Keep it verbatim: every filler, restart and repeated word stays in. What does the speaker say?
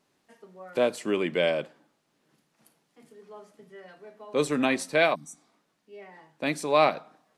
That's the worst. That's really bad. That's what he loves to do. Rip over. Those are nice towels. Yeah. Thanks a lot.